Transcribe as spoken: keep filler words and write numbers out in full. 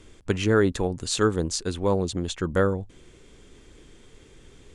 But Jerry told the servants as well as Mister Barrel.